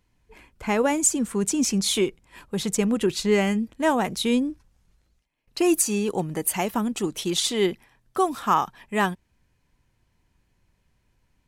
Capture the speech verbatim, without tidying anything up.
台湾幸福进行曲，我是节目主持人廖婉君。这一集我们的采访主题是共好让